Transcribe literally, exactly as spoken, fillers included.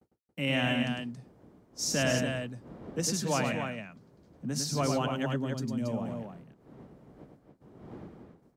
and said, this is who I am, and this is who I want everyone to know I am.